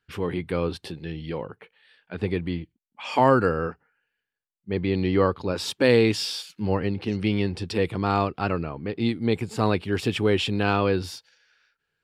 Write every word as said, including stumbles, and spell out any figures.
before he goes to New York. I think it'd be harder, maybe in New York, less space, more inconvenient to take him out. I don't know. You make it sound like your situation now is